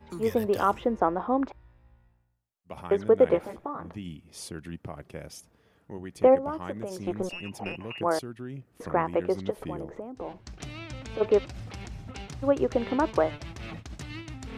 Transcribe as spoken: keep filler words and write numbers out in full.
using the options on the home tab. Behind the with Knife, a different font. The surgery podcast, where we take a behind-the-scenes, intimate look at surgery from graphic leaders is in the just field. One example. So give what you can come up with.